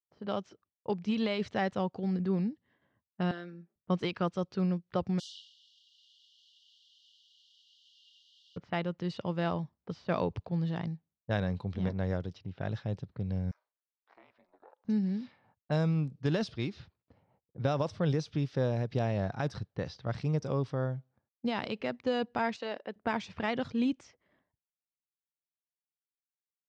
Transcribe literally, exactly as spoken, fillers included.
ze dat op die leeftijd al konden doen. Um, want ik had dat toen op dat moment... Dat zij dat dus al wel, dat ze zo open konden zijn. Ja, en een compliment ja. naar jou dat je die veiligheid hebt kunnen geven. Mm-hmm. Um, de lesbrief. Wel, wat voor een lesbrief uh, heb jij uh, uitgetest? Waar ging het over? Ja, ik heb de Paarse, het Paarse Vrijdaglied